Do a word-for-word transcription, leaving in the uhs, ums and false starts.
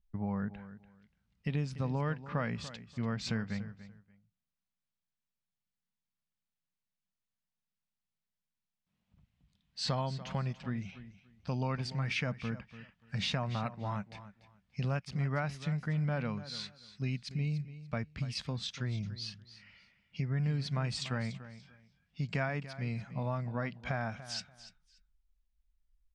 reward. It is the Lord Christ you are serving. Psalm twenty-three. The Lord is my shepherd, I shall not want. He lets me rest in green meadows, leads me by peaceful streams. He renews my strength. He guides me along right paths,